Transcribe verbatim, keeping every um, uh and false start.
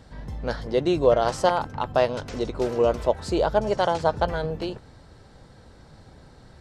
Nah, jadi gue rasa apa yang jadi keunggulan Foxy akan kita rasakan nanti